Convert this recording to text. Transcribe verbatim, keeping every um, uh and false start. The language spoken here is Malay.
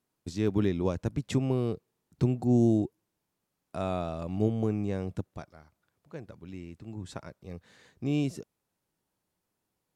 Dia boleh luas, tapi cuma tunggu uh, momen yang tepat lah. Bukan tak boleh, tunggu saat yang ni.